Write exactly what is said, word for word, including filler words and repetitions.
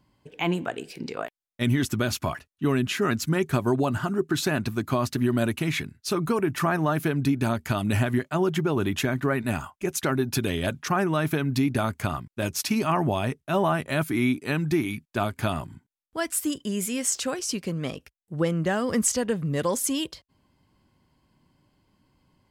Anybody can do it. And here's the best part. Your insurance may cover one hundred percent of the cost of your medication. So go to try life M D dot com to have your eligibility checked right now. Get started today at try life M D dot com. That's T R Y L I F E M D dot com. What's the easiest choice you can make? Window instead of middle seat?